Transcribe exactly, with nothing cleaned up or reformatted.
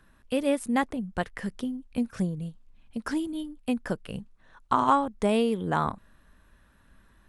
It is nothing but cooking and cleaning, and cleaning and cooking, all day long.